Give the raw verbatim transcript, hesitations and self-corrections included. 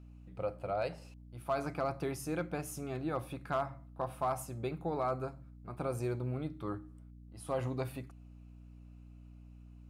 para trás e faz aquela terceira pecinha ali, ó, ficar com a face bem colada na traseira do monitor. Isso ajuda a fixar